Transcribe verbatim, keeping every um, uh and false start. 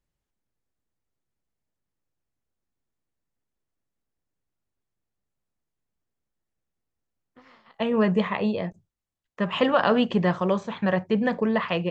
ايوه دي حقيقة. طب حلوة قوي كده، خلاص احنا رتبنا كل حاجة.